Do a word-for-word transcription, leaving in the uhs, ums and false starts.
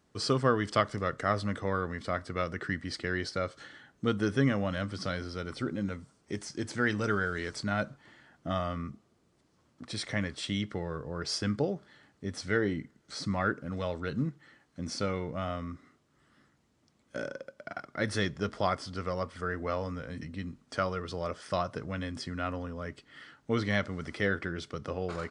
So far we've talked about cosmic horror, we've talked about the creepy, scary stuff, but the thing I want to emphasize is that it's written in a, it's it's very literary. It's not um, just kind of cheap or, or simple. It's very smart and well written, and so um, uh, I'd say the plots developed very well, and the, you can tell there was a lot of thought that went into not only like what was going to happen with the characters, but the whole like